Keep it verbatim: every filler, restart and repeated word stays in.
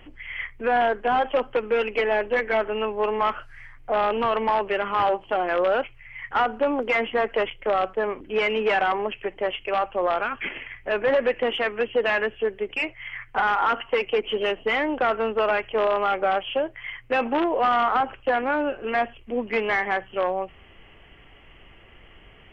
ve daha çok da bölgelerde kadını vurmak e, normal bir hal sayılır. Adım Gençler Teşkilatı, yeni yaranmış bir teşkilat olarak e, böyle bir teşebbüs ileri sürdü ki e, aksiya geçirilsin kadın zoraki olana karşı ve bu e, aksiyanın bugünden həsr olunsun.